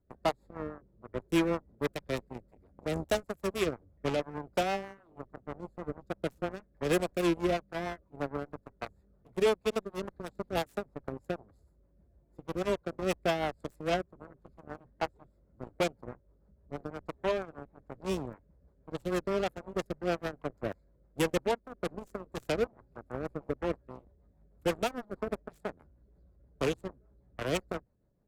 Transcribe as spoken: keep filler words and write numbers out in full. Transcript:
paso colectivo de estas características. Con tanto se vio que la voluntad y el compromiso de muchas personas podemos estar hoy día acá inaugurando este espacio. Y creo que es lo que tenemos que nosotros hacer, focalizarnos. Si queremos cambiar esta sociedad, tenemos que generar espacios de encuentro, donde nuestros jóvenes, nuestros niños, pero sobre todo las familias se puedan reencontrar. Y el deporte permite lo que sabemos, que a través del deporte formamos mejores personas. Por eso, para esto,